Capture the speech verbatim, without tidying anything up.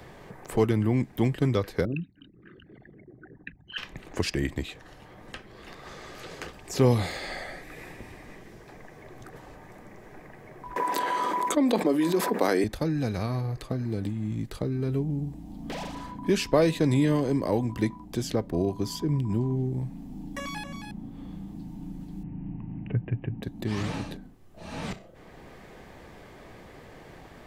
Vor den dunklen Laternen? Verstehe ich nicht. So. Komm doch mal wieder vorbei. Tralala, tralali, tralalo. Wir speichern hier im Augenblick des Labores im Nu.